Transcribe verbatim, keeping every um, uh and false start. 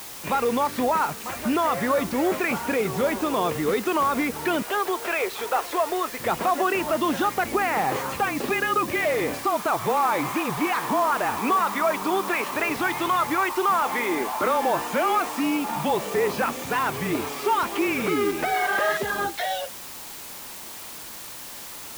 Para o nosso WhatsApp nove oito um três três oito nove oito nove, cantando o trecho da sua música favorita do Jota Quest. Tá esperando o quê? Solta a voz e envia agora. nove oito um três três oito nove oito nove. Promoção assim, você já sabe. Só aqui.